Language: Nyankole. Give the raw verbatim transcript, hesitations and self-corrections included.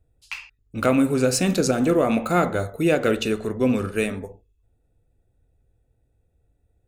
nkamwihuza sente zanjye rwa mukaaga kuyagarukire kuruga mu rurembo.